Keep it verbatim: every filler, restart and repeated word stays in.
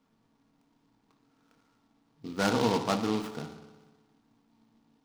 Здорово, подружка.